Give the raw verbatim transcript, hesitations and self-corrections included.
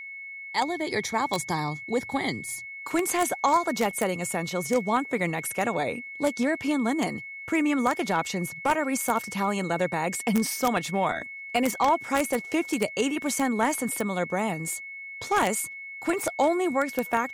Elevate your travel style with Quince. Quince has all the jet-setting essentials you'll want for your next getaway, like European linen, premium luggage options, buttery soft Italian leather bags, and so much more. And is all priced at fifty to eighty percent less than similar brands. Plus, Quince only works with factories